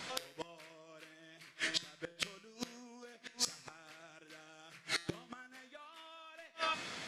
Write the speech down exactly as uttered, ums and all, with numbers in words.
دوباره شب طلوع سحر در دامن یاره